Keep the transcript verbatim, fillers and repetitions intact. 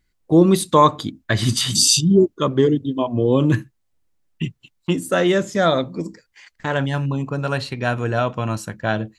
como estoque. A gente enchia o cabelo de mamona e saía assim, ó. com os ca- Cara, minha mãe, quando ela chegava, olhava pra nossa cara.